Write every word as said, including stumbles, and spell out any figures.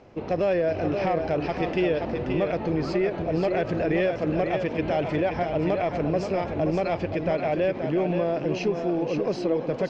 القضايا الحارقة الحقيقية: المرأة التونسية، المرأة في الأرياف، المرأة في قطاع الفلاحة، المرأة في المصنع، المرأة في قطاع الأعلام. اليوم نشوفوا الأسرة وتفكك